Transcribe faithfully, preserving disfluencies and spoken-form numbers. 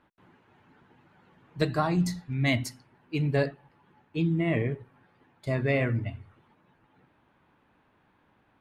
The guide met in the inner taverne.